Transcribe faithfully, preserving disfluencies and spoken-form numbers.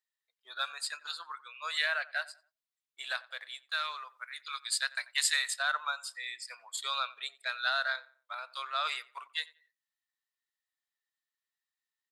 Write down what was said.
Yo también siento eso porque uno llega a la casa y las perritas o los perritos, lo que sea, están que se desarman, se, se emocionan, brincan, ladran, van a todos lados y es porque